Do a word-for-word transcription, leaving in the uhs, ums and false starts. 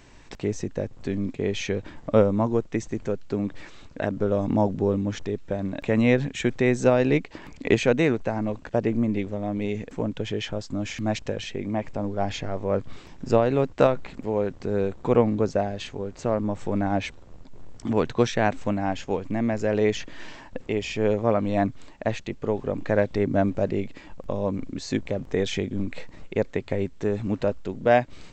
készítettünk, és magot tisztítottunk. Ebből a magból most éppen kenyérsütés zajlik, és a délutánok pedig mindig valami fontos és hasznos mesterség megtanulásával zajlottak. Volt korongozás, volt szalmafonás, volt kosárfonás, volt nemezelés, és valamilyen esti program keretében pedig a szűkebb térségünk értékeit mutattuk be.